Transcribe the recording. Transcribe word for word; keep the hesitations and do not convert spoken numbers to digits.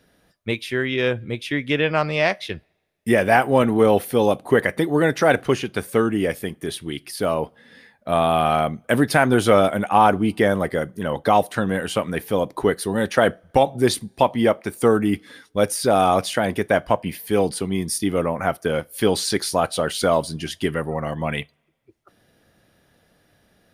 make sure you make sure you get in on the action. Yeah, that one will fill up quick. I think we're going to try to push it to thirty, I think, this week. So um, every time there's a, an odd weekend, like a you know a golf tournament or something, they fill up quick. So we're going to try to bump this puppy up to thirty. Let's uh, let's try and get that puppy filled so me and Steve-O don't have to fill six slots ourselves and just give everyone our money.